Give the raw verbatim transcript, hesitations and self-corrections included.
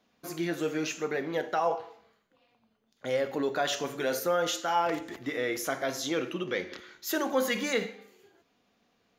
Conseguir resolver os probleminha e tal, é, colocar as configurações tal, e, é, e sacar esse dinheiro, tudo bem. Se não conseguir,